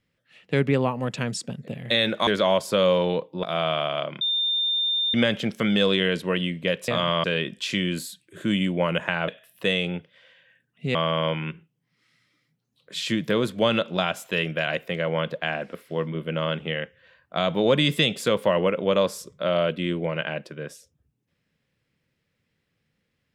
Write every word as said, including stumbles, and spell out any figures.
there would be a lot more time spent there. And there's also, um, you mentioned familiars where you get to, yeah. um, to choose who you want to have thing. Yeah. Um, shoot, there was one last thing that I think I wanted to add before moving on here. Uh, but what do you think so far? What what else uh, do you want to add to this?